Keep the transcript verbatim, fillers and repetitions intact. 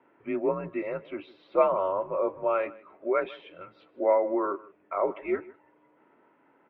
be willing to answer some of my questions while we're out here?